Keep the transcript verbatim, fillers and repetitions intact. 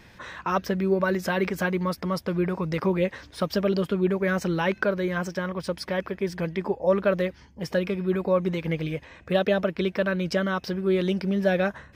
आप सभी वो वाली सारी की सारी मस्त मस्त वीडियो को देखोगे। तो सबसे पहले दोस्तों वीडियो को यहाँ से लाइक कर दे, यहाँ से चैनल को सब्सक्राइब करके इस घंटी को ऑल कर दे इस तरीके की वीडियो को और भी देखने के लिए। फिर आप यहाँ पर क्लिक करना, नीचे आना, आप सभी को ये लिंक मिल जाएगा।